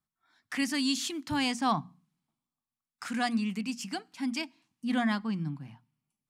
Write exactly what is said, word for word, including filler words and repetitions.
그래서 이 쉼터에서 그러한 일들이 지금 현재 일어나고 있는 거예요.